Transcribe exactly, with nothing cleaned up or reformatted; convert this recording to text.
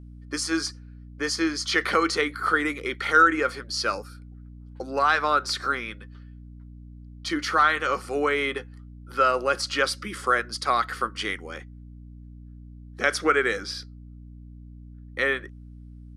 This is this is Chakotay creating a parody of himself live on screen to try and avoid the let's just be friends talk from Janeway. That's what it is. And